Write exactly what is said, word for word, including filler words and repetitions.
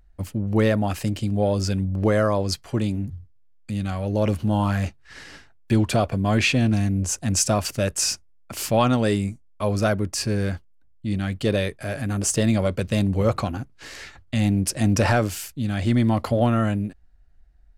of where my thinking was and where I was putting, you know, a lot of my built up emotion and and stuff, that finally I was able to, you know, get a, a, an understanding of it, but then work on it. And and to have, you know, him in my corner and